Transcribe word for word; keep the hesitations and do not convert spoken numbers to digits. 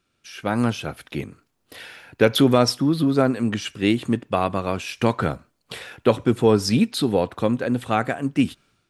Schwangerschaft gehen. Dazu warst du, Susan, im Gespräch mit Barbara Stocker. Doch bevor sie zu Wort kommt, eine Frage an dich.